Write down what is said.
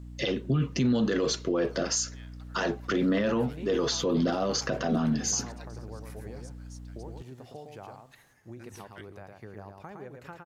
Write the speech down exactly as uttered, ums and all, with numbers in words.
el último de los poetas, al primero de los soldados catalanes.